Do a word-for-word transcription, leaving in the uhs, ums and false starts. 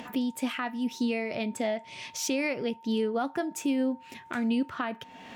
happy to have you here and to share it with you. Welcome to our new podcast.